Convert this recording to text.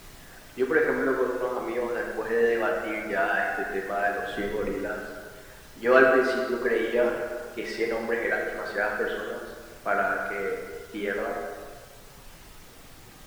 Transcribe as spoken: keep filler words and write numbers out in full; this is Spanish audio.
Yo, por ejemplo, con unos amigos, después de debatir ya este tema de los cien gorilas, yo al principio creía que cien hombres eran demasiadas personas para que pierdan.